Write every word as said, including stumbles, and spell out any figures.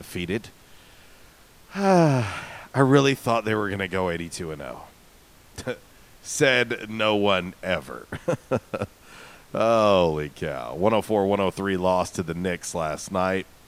defeated. I really thought they were going to go eighty-two and oh. Said no one ever. Holy cow. one oh four one oh three lost to the Knicks last night.